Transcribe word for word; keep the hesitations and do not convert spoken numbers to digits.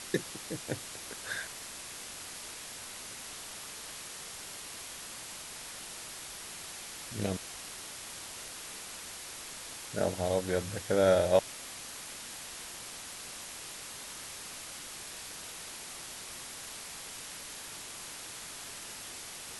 يا يا نهار ابيض ده كده.